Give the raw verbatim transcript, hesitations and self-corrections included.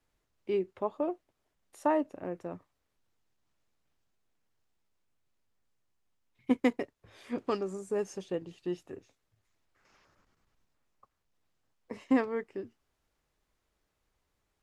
Epoche? Zeitalter. Und das ist selbstverständlich richtig. Ja, wirklich.